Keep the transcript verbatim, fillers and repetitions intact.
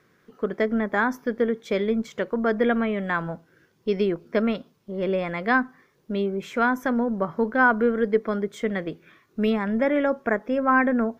కృతజ్ఞతాస్థుతులు చెల్లించుటకు బద్దులమై ఉన్నాము. ఇది యుక్తమే. ఏలయనగా మీ విశ్వాసము బహుగా అభివృద్ధి పొందుచున్నది. మీ అందరిలో ప్రతివాడును